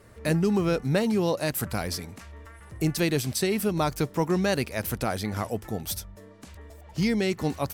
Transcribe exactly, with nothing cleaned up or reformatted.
en noemen we manual advertising. In tweeduizend zeven maakte programmatic advertising haar opkomst. Hiermee kon